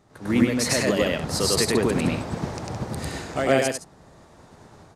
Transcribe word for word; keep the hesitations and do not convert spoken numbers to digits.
remix headlamp, so stick with me. All right, guys.